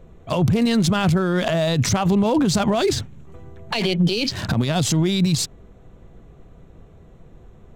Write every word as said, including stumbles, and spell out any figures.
Opinions Matter uh, travel mug, is that right? I did indeed. And we asked a really